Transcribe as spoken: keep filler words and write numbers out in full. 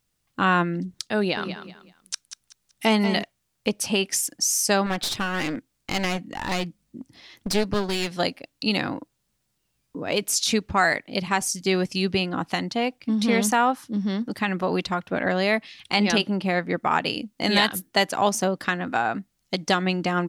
Um, oh, yeah. yeah. And, and it takes so much time. And I, I do believe, like, you know, it's two part. It has to do with you being authentic mm-hmm. to yourself, mm-hmm. kind of what we talked about earlier, and yeah. taking care of your body. And yeah. that's that's also kind of a, a dumbing down